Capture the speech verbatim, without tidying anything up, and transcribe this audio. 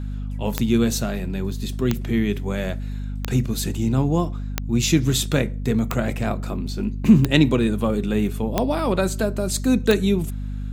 of the U S A, and there was this brief period where people said, you know what, we should respect democratic outcomes, and anybody that voted Leave thought, oh wow, that's that, that's good that you've